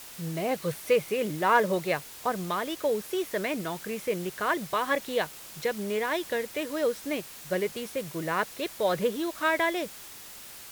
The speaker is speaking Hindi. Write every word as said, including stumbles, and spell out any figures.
मैं गुस्से से लाल हो गया और माली को उसी समय नौकरी से निकाल बाहर किया जब निराई करते हुए उसने गलती से गुलाब के पौधे ही उखाड़ डाले।